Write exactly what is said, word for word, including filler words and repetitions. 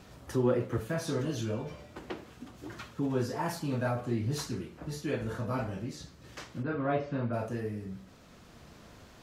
to a professor in Israel who was asking about the history, history of the Chabad Rebbe's. And then writes to him about the